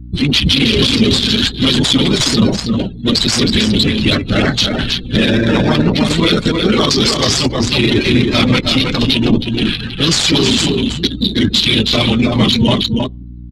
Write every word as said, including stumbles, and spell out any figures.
vinte dias, mas o seu lição, nós recebemos aqui à tarde, é, que foi até curiosa a situação, porque ele estava aqui, estava muito ansioso, ele estava ali com as motos,